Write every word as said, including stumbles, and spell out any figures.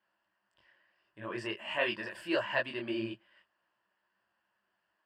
You know, is it heavy? Does it feel heavy to me?